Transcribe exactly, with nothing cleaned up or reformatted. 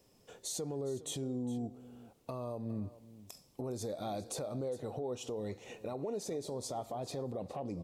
similar to, um, what is it, uh, to American Horror Story. And I want to say it's on Sci-Fi Channel, but I'm probably